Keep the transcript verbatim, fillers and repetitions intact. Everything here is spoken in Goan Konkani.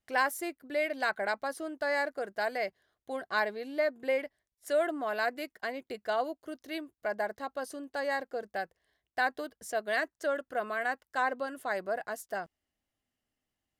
क्लासिक ब्लेड लांकडापसून तयार करताले, पूण आर्विल्ले ब्लेड चड मोलादीक आनी टिकाऊ कृत्रीम पदार्थांपसून तयार करतात, तातूंत सगळ्यांत चड प्रमाणांत कार्बन फायबर आसता.